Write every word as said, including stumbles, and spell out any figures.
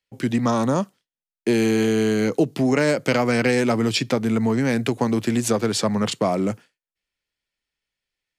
più di mana, eh, oppure per avere la velocità del movimento quando utilizzate le Summoner Spell.